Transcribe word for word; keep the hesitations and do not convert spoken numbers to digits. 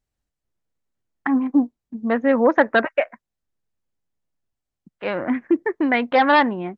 वैसे हो सकता था कि, कि, नहीं कैमरा नहीं है।